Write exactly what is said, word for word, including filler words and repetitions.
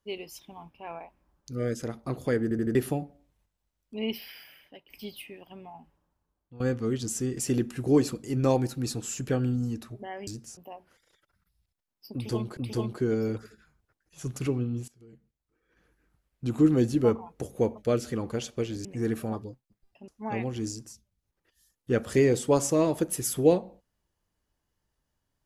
C'est le Sri Lanka, ouais. Ouais, ça a l'air incroyable. Il y a des éléphants. Mais pff, avec l'altitude, vraiment. Ouais, bah oui, je sais. C'est les plus gros, ils sont énormes et tout, mais ils sont super mimi et tout. Bah oui, Vite. comme d'hab. Ils sont toujours, Donc, toujours donc euh, ils sont toujours mimi, c'est vrai. Du coup, je me dis, bah, marrants. pourquoi pas le Sri Lanka, je sais pas, j'hésite. Les éléphants là-bas. Ouais. Vraiment, j'hésite. Et après, euh, soit ça, en fait, c'est soit